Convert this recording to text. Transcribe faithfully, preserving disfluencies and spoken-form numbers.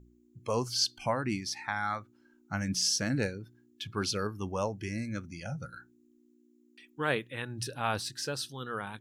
both parties have an incentive to preserve the well-being of the other. Right, and uh, successful interaction